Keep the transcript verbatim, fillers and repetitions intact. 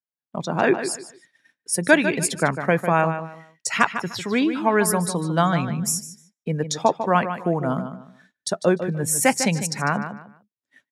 not a hoax. So go to your Instagram profile, tap the three horizontal lines in the top right corner to open the Settings tab.